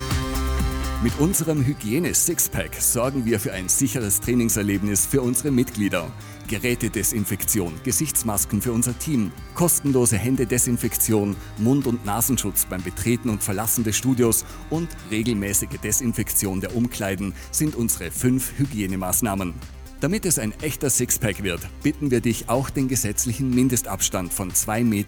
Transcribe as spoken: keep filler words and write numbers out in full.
Mit unserem Hygiene-Sixpack sorgen wir für ein sicheres Trainingserlebnis für unsere Mitglieder. Gerätedesinfektion, Gesichtsmasken für unser Team, kostenlose Händedesinfektion, Mund- und Nasenschutz beim Betreten und Verlassen des Studios und regelmäßige Desinfektion der Umkleiden sind unsere fünf Hygienemaßnahmen. Damit es ein echter Sixpack wird, bitten wir dich auch den gesetzlichen Mindestabstand von zwei Metern